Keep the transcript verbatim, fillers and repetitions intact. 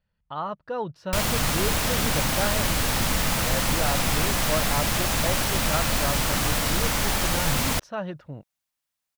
आपका उत्साह तो देख के ही लगता है। मैं भी आपके और आपके पेट के साथ काम करने के लिए कितना ही उत्साहित हूँ।